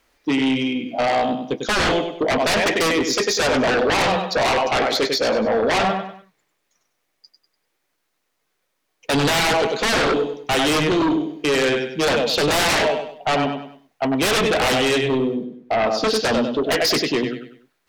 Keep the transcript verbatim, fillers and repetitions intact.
the, um, the code to authenticate is six seven zero one, so I'll type six seven zero one. And now the code, Ayehu is, you know, so now I'm, I'm getting the Ayehu uh, system to execute